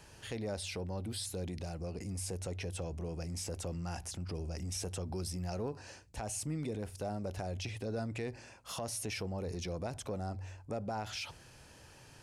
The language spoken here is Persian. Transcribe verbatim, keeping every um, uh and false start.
خیلی از شما دوست دارید در واقع این سه تا کتاب رو و این سه تا متن رو و این سه تا گزینه رو. تصمیم گرفتم و ترجیح دادم که خواست شما رو اجابت کنم و بخش